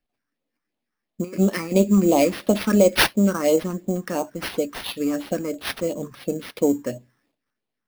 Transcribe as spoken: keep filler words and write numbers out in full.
Neben einigen leichter verletzten Reisenden gab es sechs Schwerverletzte und fünf Tote.